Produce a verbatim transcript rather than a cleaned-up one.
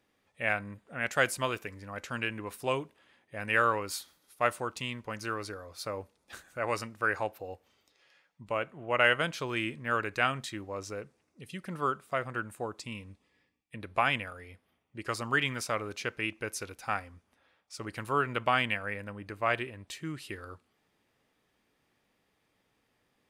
And I mean, I tried some other things. You know, I turned it into a float, and the error was five fourteen point zero zero, so that wasn't very helpful. But what I eventually narrowed it down to was that if you convert five hundred fourteen into binary, because I'm reading this out of the chip eight bits at a time, so we convert it into binary and then we divide it in two here.